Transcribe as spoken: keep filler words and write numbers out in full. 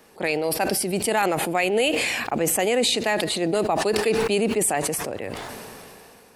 Украина о статусе ветеранов войны оппозиционеры считают очередной попыткой переписать историю.